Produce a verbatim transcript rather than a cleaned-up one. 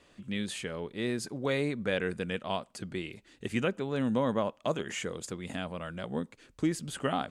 news show is way better than it ought to be. If you'd like to learn more about other shows that we have on our network, please subscribe.